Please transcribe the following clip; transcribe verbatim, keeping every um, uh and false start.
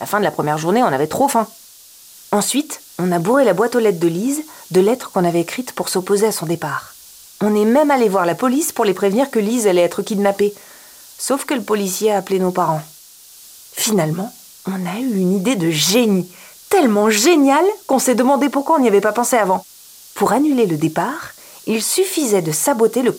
la fin de la première journée, on avait trop faim. Ensuite, on a bourré la boîte aux lettres de Lise de lettres qu'on avait écrites pour s'opposer à son départ. On est même allé voir la police pour les prévenir que Lise allait être kidnappée. Sauf que le policier a appelé nos parents. Finalement, on a eu une idée de génie, tellement géniale qu'on s'est demandé pourquoi on n'y avait pas pensé avant. Pour annuler le départ, il suffisait de saboter le